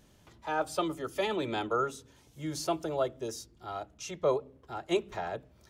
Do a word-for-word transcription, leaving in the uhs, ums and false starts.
have some of your family members use something like this uh, cheapo uh, ink pad